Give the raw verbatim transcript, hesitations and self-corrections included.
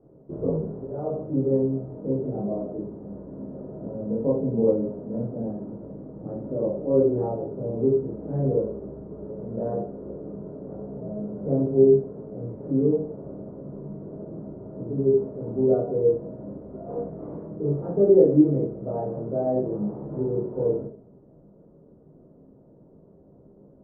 So without even thinking about it, uh, the fucking boys, Nelson and myself, already have a song which is kind of in that um, tempo and feel. We did it in Budapest. It was actually a remix by some guys in Europe called